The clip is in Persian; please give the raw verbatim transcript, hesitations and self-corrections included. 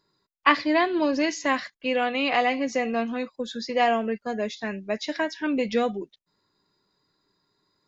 اخیراً موضع سختگیرانه‌ای علیه زندان‌های خصوصی در آمریکا داشتند و چقدر هم به جا بود.